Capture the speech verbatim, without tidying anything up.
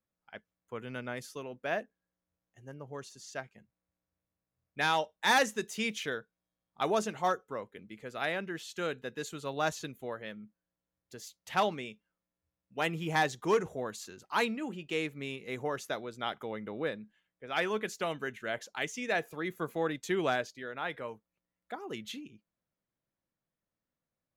I put in a nice little bet, and then the horse is second. Now, as the teacher, I wasn't heartbroken because I understood that this was a lesson for him to tell me when he has good horses. I knew he gave me a horse that was not going to win because I look at Stonebridge Rex. I see that three for forty-two last year and I go, golly gee.